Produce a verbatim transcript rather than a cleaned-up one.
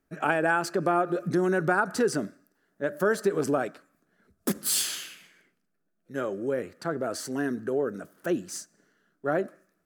I had asked about doing a baptism. At first it was like, no way. Talk about a slammed door in the face, right?